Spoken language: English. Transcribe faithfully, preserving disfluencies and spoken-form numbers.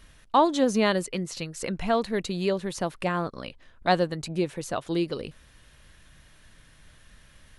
All Josiana's instincts impelled her to yield herself gallantly, rather than to give herself legally.